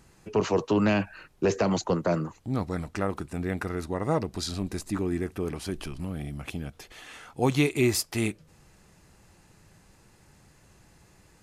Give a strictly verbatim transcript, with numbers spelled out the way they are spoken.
por fortuna la estamos contando. No, bueno, claro que tendrían que resguardarlo, pues es un testigo directo de los hechos, ¿no? Imagínate. Oye, este...